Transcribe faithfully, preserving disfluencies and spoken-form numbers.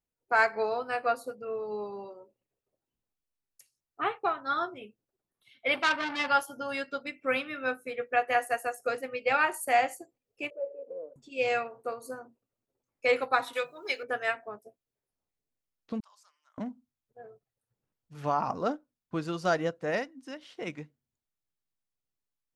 Pagou o negócio do... Ai, qual o nome? Ele pagou o negócio do YouTube Premium, meu filho, para ter acesso às coisas. Me deu acesso. Que que eu tô usando? Que ele compartilhou comigo também a conta. Tu não tá usando, não? Não. Vala? Pois eu usaria até dizer chega.